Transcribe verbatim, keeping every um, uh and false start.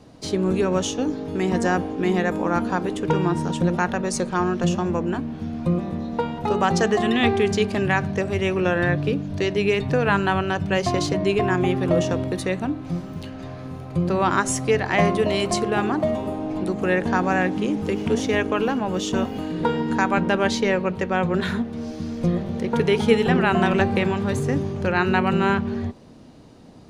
দেশি মুরগি অবশ্য মেহেজাব মেহেরাব ওরা খাবে, ছোটো মাছ আসলে কাটা বেছে খাওয়ানোটা সম্ভব না। তো বাচ্চাদের জন্য একটু চিকেন রাখতে হয় রেগুলার আর কি। তো এদিকে তো রান্নাবান্না প্রায় শেষের দিকে, নামিয়ে ফেলবো সব কিছু এখন। তো আজকের আয়োজন এই ছিল আমার দুপুরের খাবার আর কি। তো একটু শেয়ার করলাম, অবশ্য খাবার দাবার শেয়ার করতে পারবো না, তো একটু দেখিয়ে দিলাম রান্নাগুলো কেমন হয়েছে। তো রান্নাবান্না